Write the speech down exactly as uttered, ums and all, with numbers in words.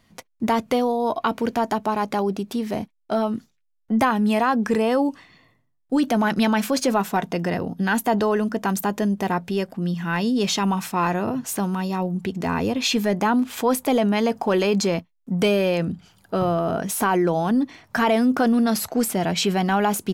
dar Teo a purtat aparate auditive. Uh, da, mi-era greu. Uite, mi-a mai fost ceva foarte greu. În astea două luni cât am stat în terapie cu Mihai, ieșeam afară să mai iau un pic de aer și vedeam fostele mele colege de uh, salon care încă nu născuseră și veneau la spital